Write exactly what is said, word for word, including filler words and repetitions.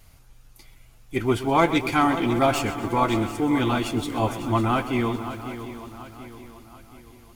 It was widely current in Russia, providing the formulations of monarchical